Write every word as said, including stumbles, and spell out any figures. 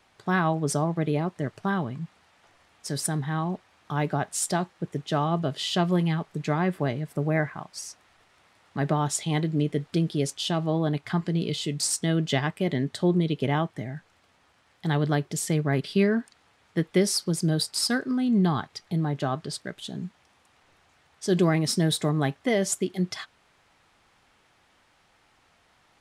plow was already out there plowing, so somehow I got stuck with the job of shoveling out the driveway of the warehouse. My boss handed me the dinkiest shovel and a company-issued snow jacket and told me to get out there. And I would like to say right here that this was most certainly not in my job description. So during a snowstorm like this, the entire